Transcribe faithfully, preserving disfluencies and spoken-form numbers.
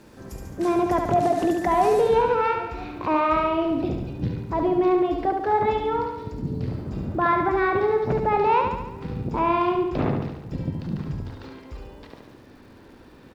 मैंने कपड़े बदली कर लिए हैं एंड अभी मैं मेकअप कर रही हूँ, बाल बना रही हूँ सबसे पहले एंड